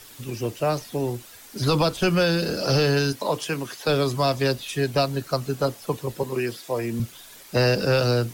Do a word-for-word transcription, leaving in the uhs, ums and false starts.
dużo czasu. Zobaczymy, o czym chce rozmawiać dany kandydat, co proponuje w swoim